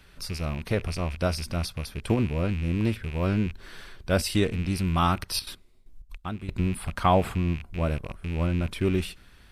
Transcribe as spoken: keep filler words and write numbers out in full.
zu sagen, okay, pass auf, das ist das, was wir tun wollen, nämlich wir wollen das hier in diesem Markt anbieten, verkaufen, whatever. Wir wollen natürlich